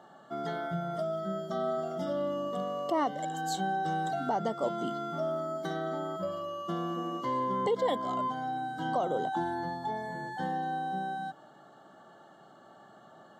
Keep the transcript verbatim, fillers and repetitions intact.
cabbage, বাঁধাকপি, bitter gourd, করলা।